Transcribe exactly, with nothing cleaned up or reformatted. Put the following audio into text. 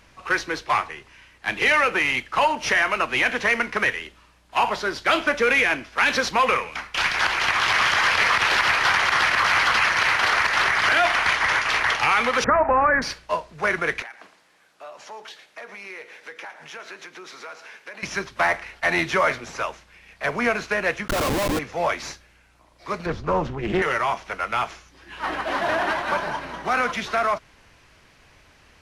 Christmas party. And here are the co-chairmen of the Entertainment Committee, Officers Gunther Tootie and Francis Muldoon. Well, on with the show, boys. Oh, wait a minute, Captain. Uh, folks, every year the captain just introduces us, then he sits back and he enjoys himself. And we understand that you got a lovely voice. Goodness knows we hear it often enough. But why don't you start off